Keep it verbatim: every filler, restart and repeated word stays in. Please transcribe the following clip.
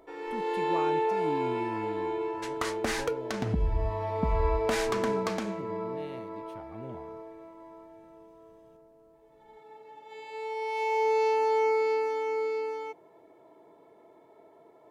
tutti quanti vorrebbero, diciamo,